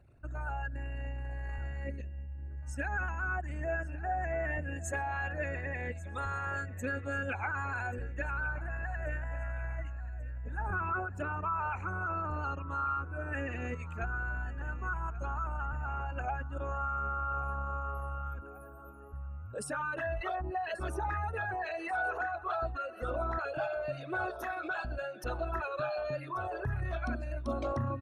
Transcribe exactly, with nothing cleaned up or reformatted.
ساري الليل ساري ما انت بالحال داري لو ترى حار ما بيك انا ما طال هجران ساري الليل ساري يا حبض الثواري ما تمل انتظاري والليالي ظلام